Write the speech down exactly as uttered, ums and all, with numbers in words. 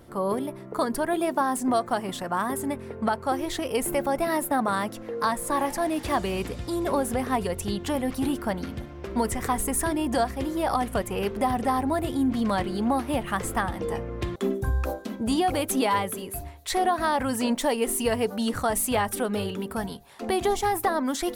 کل، کنترل وزن با کاهش وزن و کاهش استفاده از نمک از سرطان کبد این عضو حیاتی جلوگیری کنید. متخصصان داخلی آلفاتب در درمان این بیماری ماهر هستند. دیابتی عزیز، چرا هر روز این چای سیاه بی خاصیت رو میل می‌کنی؟ به جاش از دمنوش